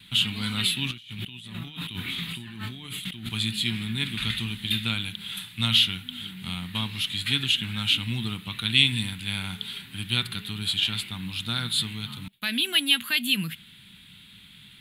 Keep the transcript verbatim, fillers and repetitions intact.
нашим военнослужащим ту заботу, ту любовь, ту позитивную энергию, которую передали наши бабушки с дедушками, наше мудрое поколение для ребят, которые сейчас там нуждаются в этом. Помимо необходимых